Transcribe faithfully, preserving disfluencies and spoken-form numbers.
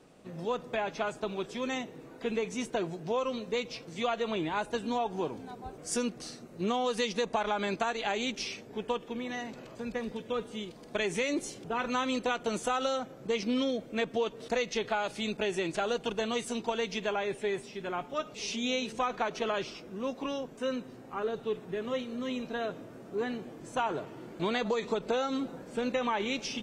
Vot pe această moțiune când există quorum, deci ziua de mâine. Astăzi nu au quorum. Sunt nouăzeci de parlamentari aici, cu tot cu mine, suntem cu toții prezenți, dar n-am intrat în sală, deci nu ne pot trece ca fiind prezenți. Alături de noi sunt colegii de la S O S și de la P O T și ei fac același lucru, sunt alături de noi, nu intră în sală. Nu ne boicotăm, suntem aici și